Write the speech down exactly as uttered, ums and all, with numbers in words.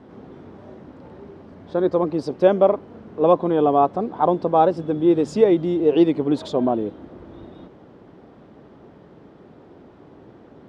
shan iyo tobankii September laba kun iyo labaatan xarunta baarista dambiyada C I D ee ciidanka booliska Soomaaliyeed